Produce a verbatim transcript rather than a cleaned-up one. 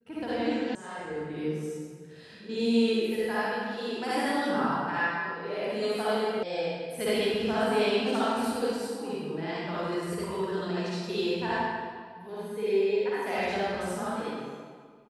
Que também Ai, meu Deus. E você sabe que mas é normal, tá. É que nem eu falei, eh, você tem que fazer ainda, só que isso foi descuido, né. Então, às vezes, você colocando uma etiqueta, você acerte da próxima vez.